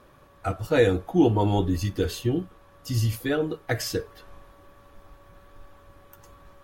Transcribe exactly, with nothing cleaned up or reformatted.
Après un court moment d'hésitation, Tisípherne accepte.